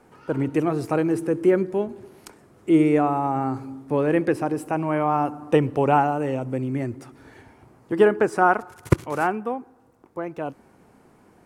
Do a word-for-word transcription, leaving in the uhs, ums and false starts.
permitirnos estar en este tiempo y uh, poder empezar esta nueva temporada de advenimiento. Yo quiero empezar orando. Pueden quedar.